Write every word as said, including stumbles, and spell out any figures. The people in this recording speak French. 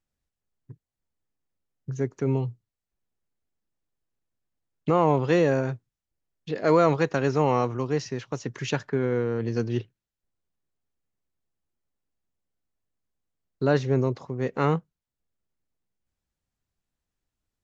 exactement. Non, en vrai, euh, j'ai- ah ouais, en vrai, t'as raison, hein, Vloré, c'est, je crois que c'est plus cher que les autres villes. Là, je viens d'en trouver un.